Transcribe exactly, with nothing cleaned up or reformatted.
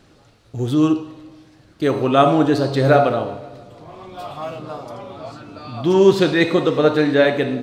हुजूर के ग़ुलामों जैसा चेहरा बनाओ, दूर से देखो तो पता चल जाए कि